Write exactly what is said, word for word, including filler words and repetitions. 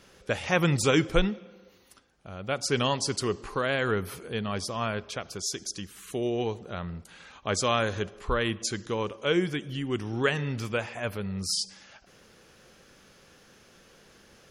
the heavens open. Uh, that's in answer to a prayer of in Isaiah chapter sixty-four. Um, Isaiah had prayed to God, "Oh, that you would rend the heavens